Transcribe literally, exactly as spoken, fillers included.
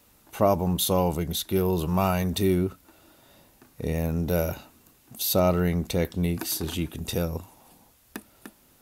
problem solving skills of mine too, and uh, soldering techniques, as you can tell.